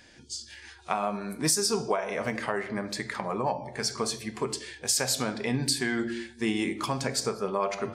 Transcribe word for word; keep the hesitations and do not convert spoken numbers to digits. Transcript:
Um, this is a way of encouraging them to come along, because of course if you put assessment into the context of the large group